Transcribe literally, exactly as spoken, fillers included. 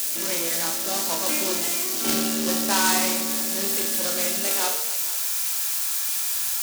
เรนะครับก็ขอขอบคุณ The Sky Music Tournament นะครับ